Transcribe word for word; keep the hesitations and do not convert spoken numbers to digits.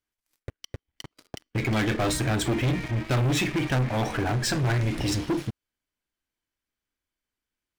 Ich denke mal, der passt da ganz gut hin. Und da muss ich mich dann auch langsam mal mit diesen Puppen